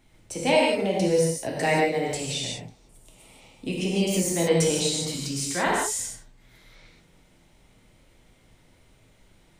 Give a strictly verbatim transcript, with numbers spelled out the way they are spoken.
Today we're going to do a guided meditation. You can use this meditation to de-stress,